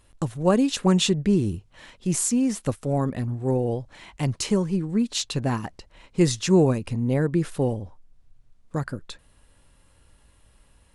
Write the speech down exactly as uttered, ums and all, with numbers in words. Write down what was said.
of what each one should be, he sees the form and role, and till he reach to that, his joy can ne'er be full. Ruckert.